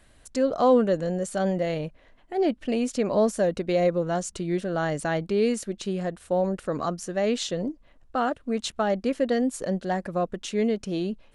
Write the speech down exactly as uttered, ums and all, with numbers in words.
still older than the Sunday, and it pleased him also to be able thus to utilize ideas which he had formed from observation, but which by diffidence and lack of opportunity